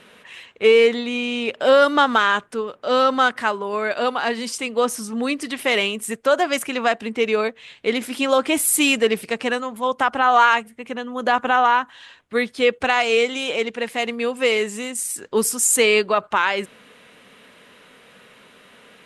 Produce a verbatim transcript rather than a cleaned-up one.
Ele ama mato, ama calor, ama. A gente tem gostos muito diferentes e toda vez que ele vai pro interior, ele fica enlouquecido, ele fica querendo voltar pra lá, fica querendo mudar pra lá, porque pra ele, ele prefere mil vezes o sossego, a paz.